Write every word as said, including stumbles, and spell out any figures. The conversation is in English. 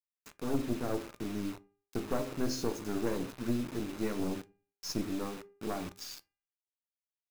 pointing out to me the brightness of the red, green and yellow signal lights.